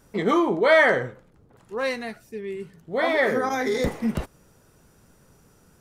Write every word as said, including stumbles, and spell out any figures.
Who? Where? Right next to me. Where? I'm crying.